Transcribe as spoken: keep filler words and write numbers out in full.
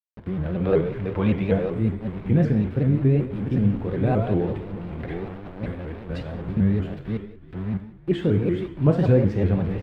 Hablando de, de política, tienes en el frente y tiene un correlato. Eso de más allá de que se haya